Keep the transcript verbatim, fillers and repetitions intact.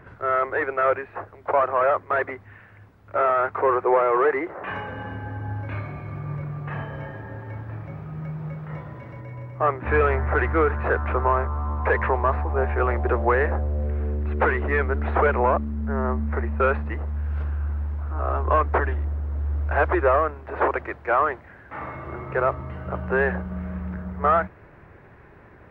um, even though it is I'm quite high up, maybe uh, a quarter of the way already. I'm feeling pretty good, except for my pectoral muscles. They're feeling a bit of wear. It's pretty humid, sweat a lot, um, pretty thirsty. Um, I'm pretty happy though, and just want to get going and get up up there. Mark?